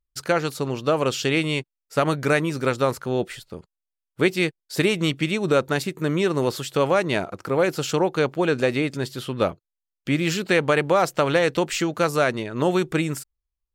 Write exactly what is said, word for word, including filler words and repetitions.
скажется нужда в расширении самых границ гражданского общества. В эти средние периоды относительно мирного существования открывается широкое поле для деятельности суда. Пережитая борьба оставляет общие указания, новые принципы,